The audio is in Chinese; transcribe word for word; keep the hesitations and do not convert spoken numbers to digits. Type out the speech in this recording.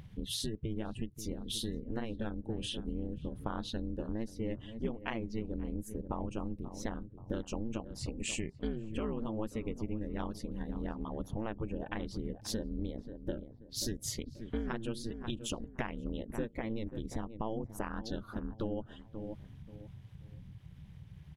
你势必要去检视那一段故事里面所发生的那些用爱这个名词包装底下的种种情绪。嗯，就如同我写给基丁的邀请函一样嘛，我从来不觉得爱是一个正面的事情，它就是一种概念，这个概念底下包杂着很多多